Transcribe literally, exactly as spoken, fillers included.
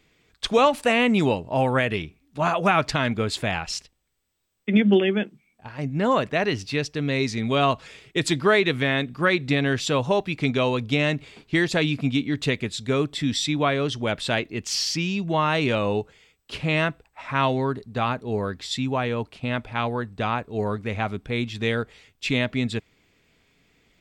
twelfth annual already. Wow, wow, time goes fast. Can you believe it? I know it. That is just amazing. Well, it's a great event, great dinner, so hope you can go. Again, here's how you can get your tickets. Go to C Y O's website. It's C Y O camp howard dot org, C Y O camp howard dot org. They have a page there, Champions of